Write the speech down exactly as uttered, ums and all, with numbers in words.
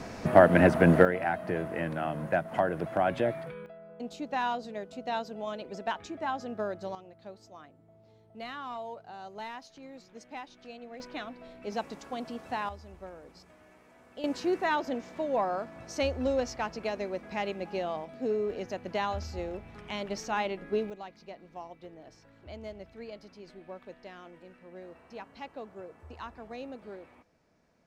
The department has been very active in um, that part of the project. In two thousand or two thousand one, it was about two thousand birds along the coastline. Now, uh, last year's, this past January's count is up to twenty thousand birds. In two thousand four, Saint Louis got together with Patty McGill, who is at the Dallas Zoo, and decided we would like to get involved in this. And then the three entities we work with down in Peru, the Apeco Group, the Acarema Group,